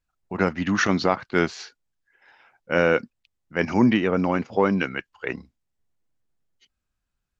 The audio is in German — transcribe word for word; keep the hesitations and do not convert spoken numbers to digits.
Oder wie du schon sagtest, äh, wenn Hunde ihre neuen Freunde mitbringen.